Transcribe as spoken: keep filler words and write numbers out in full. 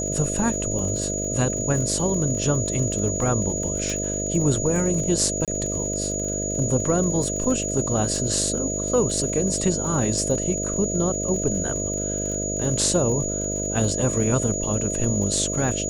The fact was that when Solomon jumped into the bramble bush, he was wearing his spectacles, and the brambles pushed the glasses so close against his eyes that he could not open them, and so, as every other part of him was scratched